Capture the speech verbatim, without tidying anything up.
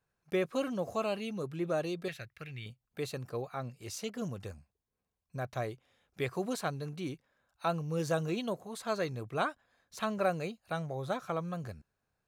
बेफोर नखरारि मोब्लिबारि बेसादफोरनि बेसेनखौ आं एसे गोमोदों, नाथाय बेखौबो सान्दों दि आं मोजाङै न'खौ साजायनोब्ला सांग्राङै रांबावजा खालामनांगोन।